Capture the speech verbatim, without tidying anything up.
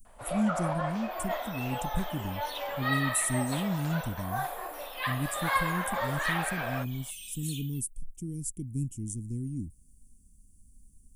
Three gentlemen took the road to Picardy, a road so well known to them, and which recalled to Athos and Aramis some of the most picturesque adventures of their youth.